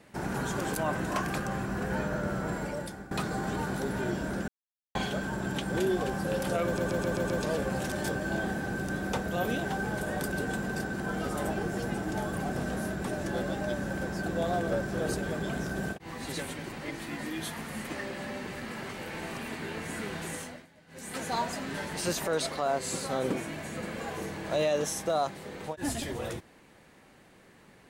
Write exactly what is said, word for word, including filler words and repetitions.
This is awesome. This is first class, son. Oh yeah, this is the point.